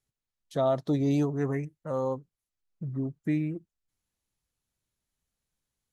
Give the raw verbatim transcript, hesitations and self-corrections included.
चार तो यही हो गए भाई। यूपी,